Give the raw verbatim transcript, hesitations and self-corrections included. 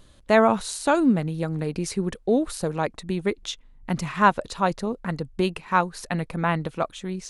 There are so many young ladies who would also like to be rich and to have a title and a big house and a command of luxuries.